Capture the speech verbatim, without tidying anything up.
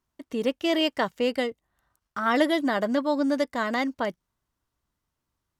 തിരക്കേറിയ കഫേകൾ, ആളുകൾ നടന്നുപോകുന്നത് കാണാൻ പ